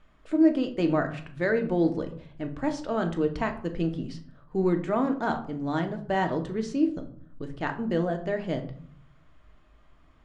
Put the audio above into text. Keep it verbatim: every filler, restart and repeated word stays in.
From the gate they marched very boldly, and pressed on to attack the Pinkies, who were drawn up in line of battle to receive them, with Cap'n Bill at their head.